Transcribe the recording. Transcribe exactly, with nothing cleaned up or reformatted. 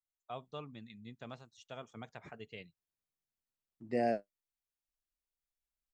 افضل من ان انت مثلا تشتغل في مكتب حد تاني. ده